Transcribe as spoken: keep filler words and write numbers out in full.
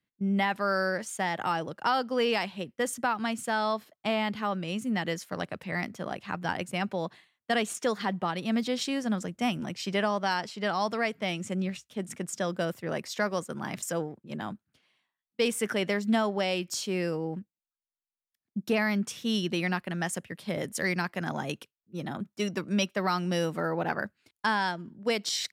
never said, oh, I look ugly, I hate this about myself, and how amazing that is for like a parent to like have that example that I still had body image issues. And I was like, dang, like she did all that. She did all the right things, and your kids could still go through like struggles in life. So, you know, basically there's no way to guarantee that you're not going to mess up your kids, or you're not going to like, you know, do the make the wrong move or whatever. Um, which